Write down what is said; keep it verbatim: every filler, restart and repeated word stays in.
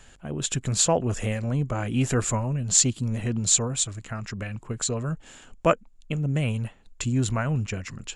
I was to consult with Hanley by etherphone in seeking the hidden source of the contraband quicksilver, but in the main to use my own judgment.